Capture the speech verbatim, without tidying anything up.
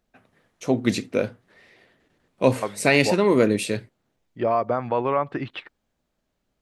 Çok gıcıktı. Of, Abi sen va- yaşadın mı böyle bir şey? ya ben Valorant'a ilk